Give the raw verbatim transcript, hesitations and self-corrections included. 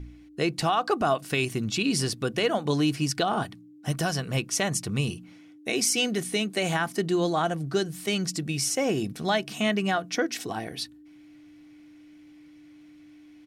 They talk about faith in Jesus, but they don't believe he's God. It doesn't make sense to me. They seem to think they have to do a lot of good things to be saved, like handing out church flyers.